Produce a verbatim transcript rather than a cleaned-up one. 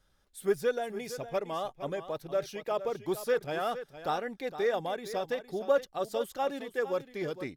સ્વિટ્ઝર્લેન્ડની સફરમાં અમે પથદર્શિકા પર ગુસ્સે થયાં કારણ કે તે અમારી સાથે ખૂબ જ અસંસ્કારી રીતે વર્તતી હતી.